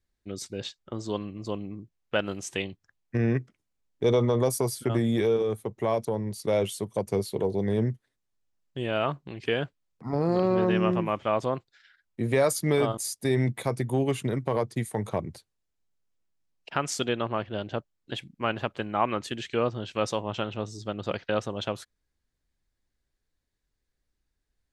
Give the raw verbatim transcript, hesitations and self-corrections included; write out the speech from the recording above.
nützlich. Also so ein, so ein Balance-Ding. Mhm. Ja, dann, dann lass das für Ja. die, äh, für Platon slash Sokrates oder so nehmen. Ja, okay. Wir nehmen einfach Ähm, mal Platon. Wie wär's Ah, mit dem kategorischen Imperativ von Kant? kannst du den nochmal erklären? Ich hab, ich meine, ich habe den Namen natürlich gehört und ich weiß auch wahrscheinlich, was es ist, wenn du es erklärst, aber ich habe es